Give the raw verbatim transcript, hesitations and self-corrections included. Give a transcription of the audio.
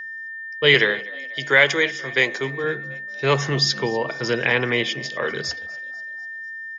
Later, he graduated from Vancouver Film School as an animations artist.